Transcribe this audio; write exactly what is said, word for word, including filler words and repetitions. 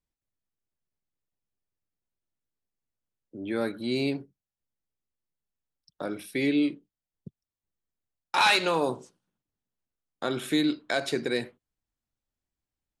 Yo aquí, alfil. ¡Ay, no! Alfil hache tres.